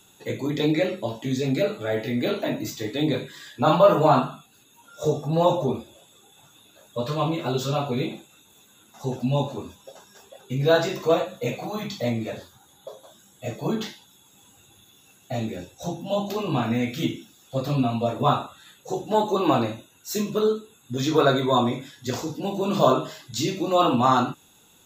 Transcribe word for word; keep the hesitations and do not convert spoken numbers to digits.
acute angle, obtuse angle, right angle and straight angle. Number one, hukmo koon. Prothom ami alochona korim hukmo koon. Ingrajit koy acute angle. Acute angle. Hukmo koon mane ki? Prothom number one. Hukmo koon mane simple বুজিব লাগিব আমি যে হুকম কোণ হল যি কোণৰ মান